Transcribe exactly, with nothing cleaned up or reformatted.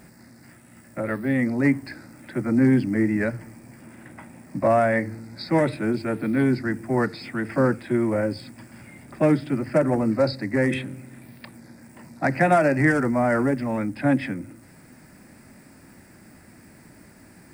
that are being leaked to the news media by sources that the news reports refer to as close to the federal investigation. I cannot adhere to my original intention